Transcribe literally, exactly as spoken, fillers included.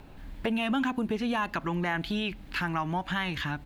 เป็นไงบ้างครับคุณเพชรยากับโรงแรมที่ทางเรามอบให้ครับ